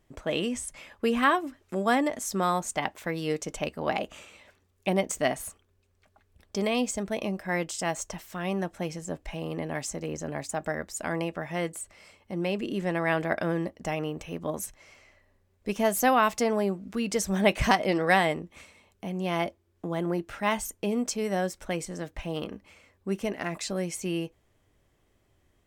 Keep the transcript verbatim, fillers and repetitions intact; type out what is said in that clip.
place, we have one small step for you to take away. And it's this. Danae simply encouraged us to find the places of pain in our cities and our suburbs, our neighborhoods, and maybe even around our own dining tables. Because so often we, we just want to cut and run. And yet, when we press into those places of pain, we can actually see